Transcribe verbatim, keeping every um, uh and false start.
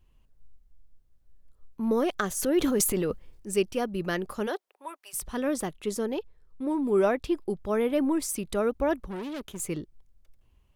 মই আচৰিত হৈছিলোঁ যেতিয়া বিমানখনত মোৰ পিছফালৰ যাত্ৰীজনে মোৰ মূৰৰ ঠিক ওপৰেৰে মোৰ ছীটৰ ওপৰত ভৰি ৰাখিছিল।